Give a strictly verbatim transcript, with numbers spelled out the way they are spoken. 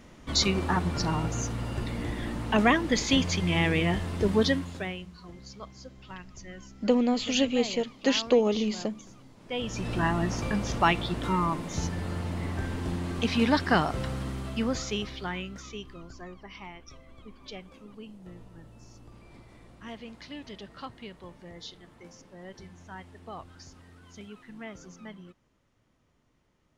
two avatars. Around the seating area, the wooden frame holds lots of planters. Да у нас уже вечер. Ты что, Алиса? Daisy flowers and spiky palms. If you look up, you will see flying seagulls overhead with gentle wing movements. I have included a copyable version of this bird inside the box, so you can res as many